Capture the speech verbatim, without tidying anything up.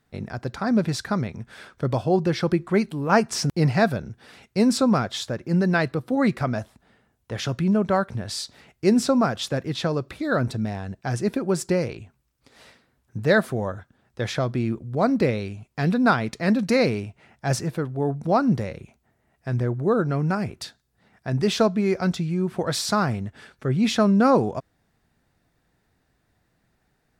at the time of his coming. For behold, there shall be great lights in heaven, insomuch that in the night before he cometh there shall be no darkness, insomuch that it shall appear unto man as if it was day. Therefore there shall be one day, and a night, and a day, as if it were one day, and there were no night. And this shall be unto you for a sign, for ye shall know